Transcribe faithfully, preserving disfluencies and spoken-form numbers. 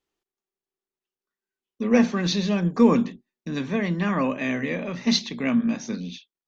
The references are good in the very narrow area of histogram methods.